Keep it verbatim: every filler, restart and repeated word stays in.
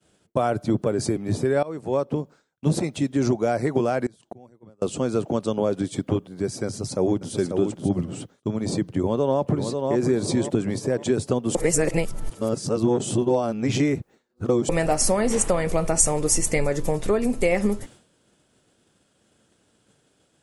parte o parecer ministerial e voto no sentido de julgar regulares com recomendações as contas anuais do Instituto de Assistência à Saúde dos Servidores Públicos do município de Rondonópolis, exercício dois mil e sete, gestão dos... Recomendações estão a implantação do sistema de controle interno